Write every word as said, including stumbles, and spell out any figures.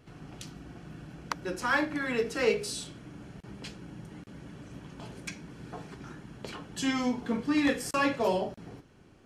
the time period it takes to complete its cycle